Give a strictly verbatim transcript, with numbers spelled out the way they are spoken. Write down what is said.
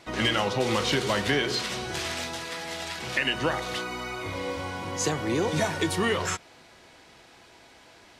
And then I was holding my shit like this, and it dropped. Is that real? Yeah, it's real.